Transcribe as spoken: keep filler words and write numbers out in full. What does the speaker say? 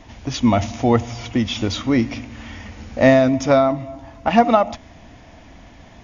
This is my fourth speech this week, and um, I have an opportunity